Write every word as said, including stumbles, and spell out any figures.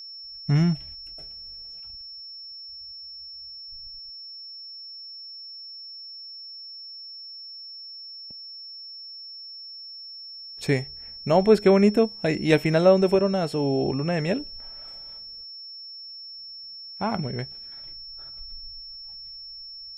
Mm, sí. No, pues qué bonito. Ay, ¿y al final a dónde fueron a su luna de miel? Ah, muy bien.